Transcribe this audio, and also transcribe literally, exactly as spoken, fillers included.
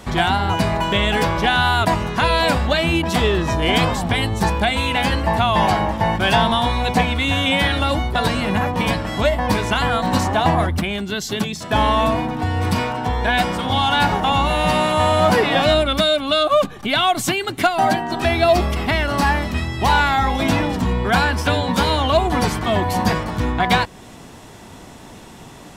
Job, better job, higher wages, expenses paid and the car. But I'm on the T V here locally and I can't quit cause I'm the star, Kansas City Star. That's what I oh, you ought to see my car, it's a big old Cadillac, wire wheels, rhinestones all over the spokes. I got